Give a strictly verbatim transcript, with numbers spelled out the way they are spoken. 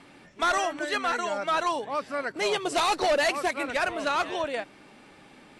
मारो मुझे, मारो मारो। नहीं ये मजाक हो रहा है, एक सेकंड यार, मजाक हो रहा है।